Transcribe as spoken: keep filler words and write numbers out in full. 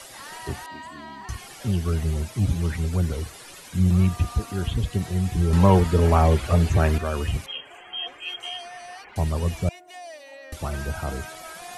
any version of any version of Windows, you need to put your system into a mode that allows unsigned drivers. On my website, find how to